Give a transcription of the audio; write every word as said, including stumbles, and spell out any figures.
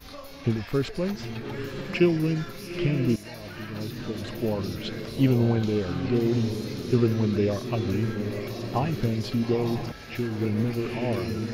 In the first place, children can be allowed to go to close quarters, even when they are dirty, even when they are ugly. I fancy though, children never are ugly.